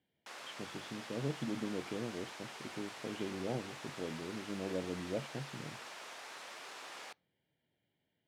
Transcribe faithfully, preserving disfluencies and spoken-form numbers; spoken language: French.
Je pense aussi, mais c'est vrai qu'il est bon hockey, en vrai, je pense. Il faudrait que j'aille le voir, un jour, ça pourrait être drôle. Les gens me regarderaient bizarre, je pense, mais...